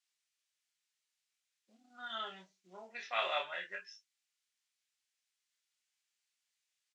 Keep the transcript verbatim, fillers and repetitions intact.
Não, não ouvi falar, mas é